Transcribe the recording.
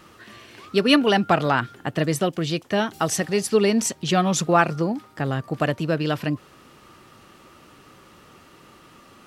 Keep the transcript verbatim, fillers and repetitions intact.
I avui en volem parlar, a través del projecte Els secrets dolents jo no els guardo, que la cooperativa Vilafranquense